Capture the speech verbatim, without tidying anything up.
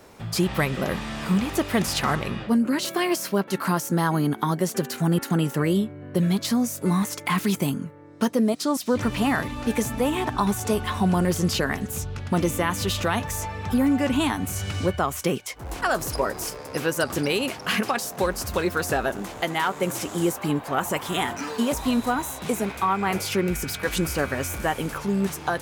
Jeep Wrangler, who needs a Prince Charming? When brush fire swept across Maui in August of twenty twenty-three, the Mitchells lost everything. But the Mitchells were prepared because they had Allstate Homeowners Insurance. When disaster strikes, you're in good hands with Allstate. I love sports. If it was up to me, I'd watch sports twenty-four seven. And now, thanks to E S P N Plus, I can. E S P N Plus is an online streaming subscription service that includes a